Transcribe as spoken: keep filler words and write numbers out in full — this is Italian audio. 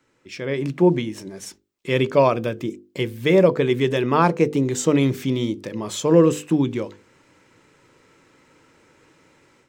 il tuo business. E ricordati, è vero che le vie del marketing sono infinite, ma solo lo studio